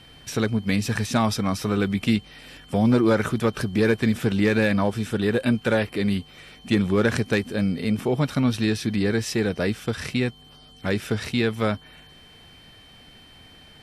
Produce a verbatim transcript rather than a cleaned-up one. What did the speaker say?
sal ek met mense gesels en dan sal hulle bietjie wonder oor goed wat gebeur het in die verlede en half die verlede intrek in die teenwoordige tyd in. En vanoggend gaan ons lees hoe die Here sê dat hy vergeet, hy vergewe,